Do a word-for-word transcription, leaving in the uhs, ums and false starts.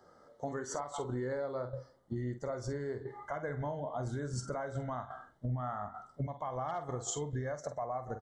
conversar sobre ela e trazer, cada irmão às vezes traz uma, uma, uma palavra sobre esta palavra